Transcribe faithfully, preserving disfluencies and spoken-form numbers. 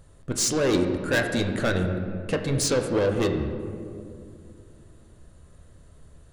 But Slade, crafty and cunning, kept himself well hidden.